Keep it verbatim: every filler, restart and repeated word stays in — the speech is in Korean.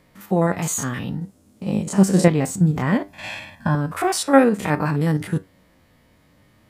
for a sign. 네, 첫 소절이었습니다. 어, crossroads라고 하면